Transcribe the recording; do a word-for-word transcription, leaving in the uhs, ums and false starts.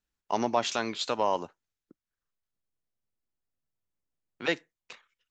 Ama başlangıçta bağlı. Ve